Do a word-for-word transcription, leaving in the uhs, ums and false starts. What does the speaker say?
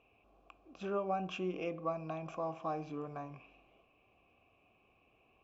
zero one three eight one nine four five zero nine